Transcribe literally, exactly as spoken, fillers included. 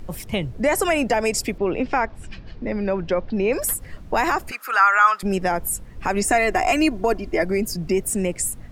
of ten. There are so many damaged people. In fact, let me not drop names, but I have people around me that have decided that anybody they are going to date next